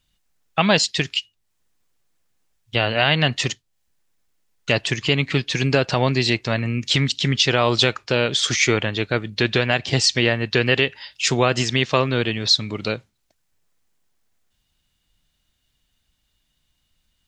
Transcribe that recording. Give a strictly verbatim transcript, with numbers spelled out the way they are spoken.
Ama Türk yani aynen Türk ya Türkiye'nin kültüründe tam onu diyecektim. Hani kim kimi çırağı olacak da sushi öğrenecek abi. Dö- döner kesme yani döneri çubuğa dizmeyi falan öğreniyorsun burada.